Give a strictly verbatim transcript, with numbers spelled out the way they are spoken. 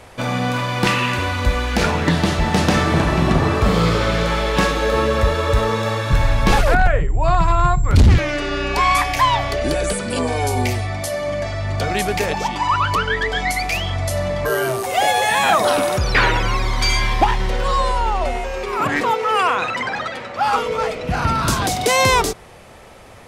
Hey, what happened? Let's go. Arrivederci. Bruh. What? Oh, come on! Oh my God! Damn!